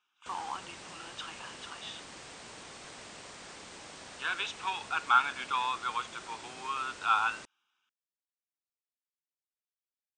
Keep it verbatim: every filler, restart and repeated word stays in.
for over nitten treoghalvtreds. Jeg er vist på, at mange lyttere vil ryste på hovedet af alt